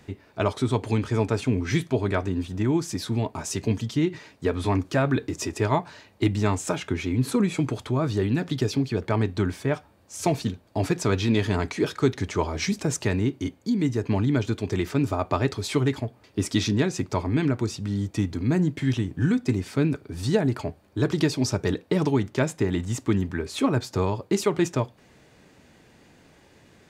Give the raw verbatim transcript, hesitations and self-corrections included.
Alors que ce soit pour une présentation ou juste pour regarder une vidéo, c'est souvent assez compliqué, il y a besoin de câbles, et cetera. Eh bien, sache que j'ai une solution pour toi via une application qui va te permettre de le faire sans fil. En fait, ça va te générer un Q R code que tu auras juste à scanner et immédiatement l'image de ton téléphone va apparaître sur l'écran. Et ce qui est génial, c'est que tu auras même la possibilité de manipuler le téléphone via l'écran. L'application s'appelle AirDroid Cast et elle est disponible sur l'App Store et sur le Play Store.